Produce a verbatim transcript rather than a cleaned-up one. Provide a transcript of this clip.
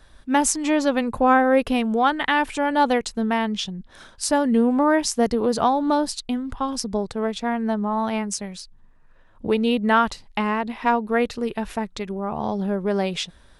Messengers of inquiry came one after another to the mansion, so numerous that it was almost impossible to return them all answers. We need not add how greatly affected were all her relations.